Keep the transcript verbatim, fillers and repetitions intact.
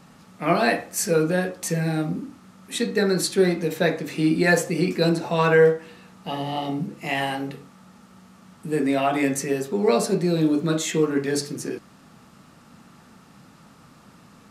All right, so that um, should demonstrate the effect of heat. Yes, the heat gun's hotter, um, and than the audience is, but we're also dealing with much shorter distances.